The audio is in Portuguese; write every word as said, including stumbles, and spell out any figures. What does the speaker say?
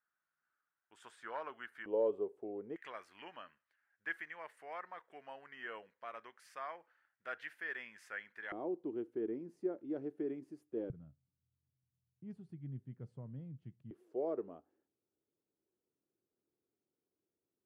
O sociólogo e filósofo Niklas Luhmann definiu a forma como a união paradoxal da diferença entre a autorreferência e a referência externa. Isso significa somente que forma